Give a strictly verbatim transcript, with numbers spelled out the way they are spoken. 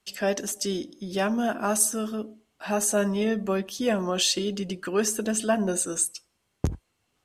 ist die Jame' Asr Hassanil Bolkiah Moschee, die die größte des Landes ist.